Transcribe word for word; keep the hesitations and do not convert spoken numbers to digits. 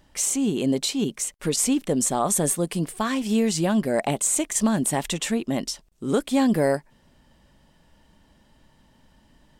C in the cheeks perceived themselves as looking five years younger at six months after treatment. Look younger,